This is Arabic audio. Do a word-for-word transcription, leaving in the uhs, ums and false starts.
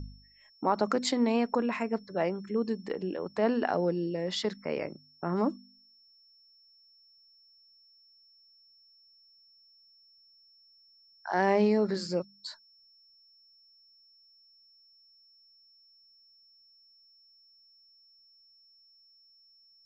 ما اعتقدش ان هي كل حاجة بتبقى included الاوتيل او الشركة يعني، فاهمة؟ ايوه بالظبط.